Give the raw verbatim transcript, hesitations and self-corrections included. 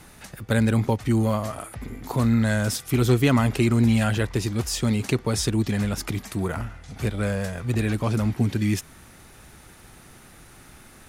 prendere un po' più uh, con uh, filosofia ma anche ironia certe situazioni, che può essere utile nella scrittura per uh, vedere le cose da un punto di vista